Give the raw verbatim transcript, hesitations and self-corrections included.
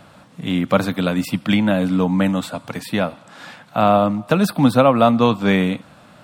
y parece que la disciplina es lo menos apreciado. Uh, tal vez comenzar hablando de